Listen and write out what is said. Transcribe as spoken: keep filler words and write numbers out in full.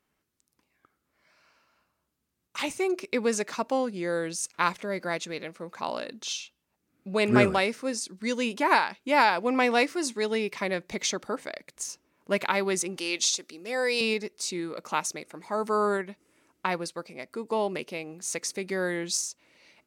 I think it was a couple years after I graduated from college when really? my life was really, yeah, yeah, when my life was really kind of picture perfect. Like I was engaged to be married to a classmate from Harvard. I was working at Google, making six figures.